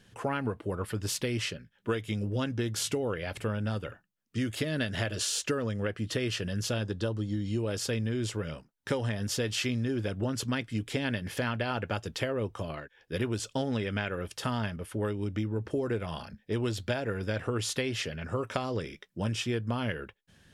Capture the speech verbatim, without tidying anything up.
crime reporter for the station, breaking one big story after another. Buchanan had a sterling reputation inside the W U S A newsroom. Cohan said she knew that once Mike Buchanan found out about the tarot card, that it was only a matter of time before it would be reported on. It was better that her station and her colleague, one she admired,